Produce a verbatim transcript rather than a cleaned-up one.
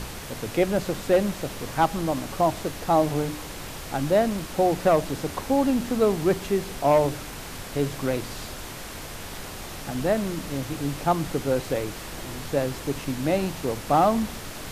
the forgiveness of sins that would happen on the cross of Calvary. And then Paul tells us, according to the riches of his grace. And then he comes to verse eight, and he says, that she may to abound